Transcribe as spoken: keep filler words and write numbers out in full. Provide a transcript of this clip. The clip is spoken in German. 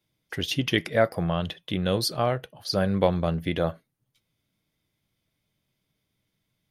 Strategic Air Command die Nose Art auf seinen Bombern wieder.